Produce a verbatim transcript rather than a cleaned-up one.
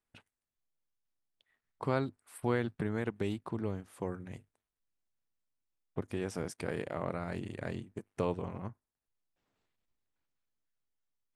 ¿Cuál fue el primer vehículo en Fortnite? Porque ya sabes que hay, ahora hay, hay de todo, ¿no?